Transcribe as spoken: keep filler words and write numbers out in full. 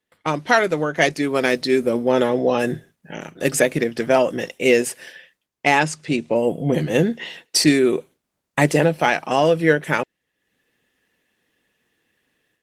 um, part of the work I do when I do the one-on-one uh, executive development is ask people, women, to identify all of your account